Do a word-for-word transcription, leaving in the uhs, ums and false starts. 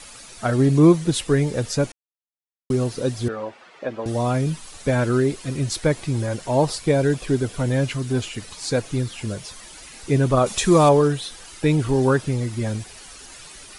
I removed the spring and set the wheels at zero, and the line, battery, and inspecting men all scattered through the financial district to set the instruments. In about two hours, things were working again.